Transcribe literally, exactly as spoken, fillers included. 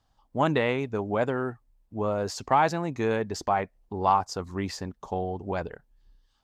One day, the weather was surprisingly good despite lots of recent cold weather.